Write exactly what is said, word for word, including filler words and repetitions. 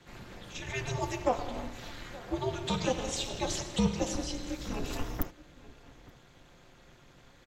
Je lui ai demandé pardon au nom de toute la nation, car c'est toute la société qui le fait.